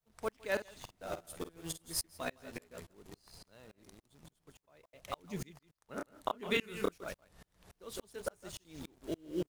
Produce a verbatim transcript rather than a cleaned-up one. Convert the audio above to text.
um podcast da dos principais agregadores, né? Inclusive o Spotify é áudio e vídeo, né? Áudio e vídeo no Spotify. Então, se você está assistindo ou